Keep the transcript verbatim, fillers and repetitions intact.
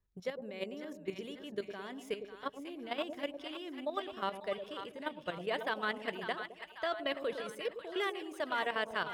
जब मैंने उस बिजली की दुकान से अपने नए घर के लिए मोल भाव करके इतना बढ़िया सामान खरीदा, तब मैं खुशी से फूला नहीं समा रहा था।